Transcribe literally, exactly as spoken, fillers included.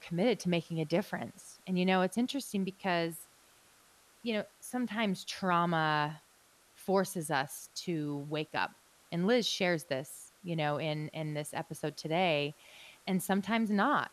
committed to making a difference. And, you know, it's interesting because, you know, sometimes trauma forces us to wake up. And Liz shares this, you know, in, in this episode today, and sometimes not.